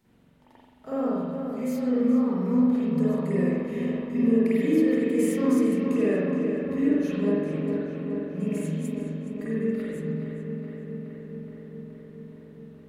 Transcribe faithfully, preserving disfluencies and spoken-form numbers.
Or, vu son moment rempli d'orgueil, une grise quintessence du cœur, pure joie d'être, n'existe que le présent.